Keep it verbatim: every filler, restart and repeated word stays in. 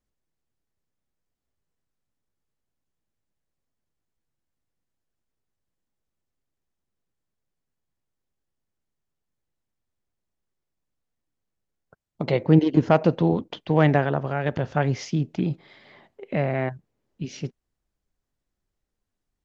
Ok, quindi di fatto tu, tu- tu vuoi andare a lavorare per fare i siti, eh, i siti.